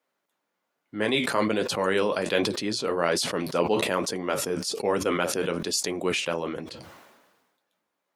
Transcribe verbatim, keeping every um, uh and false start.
Many combinatorial identities arise from double counting methods or the method of distinguished element.